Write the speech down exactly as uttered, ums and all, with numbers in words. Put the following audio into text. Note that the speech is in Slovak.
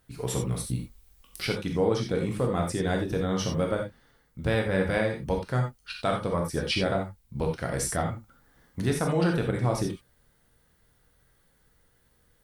ich osobností. Všetky dôležité informácie nájdete na našom webe w w w bodka štartovacia čiara bodka es ká, kde sa môžete prihlásiť